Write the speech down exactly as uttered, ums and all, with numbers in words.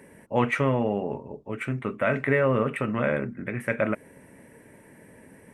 Ocho, ocho en total, creo, de ocho, nueve, tendré que sacar la...